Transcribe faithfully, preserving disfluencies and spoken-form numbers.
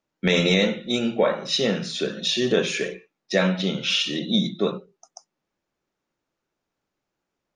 每年因管线损失的水将近十亿吨。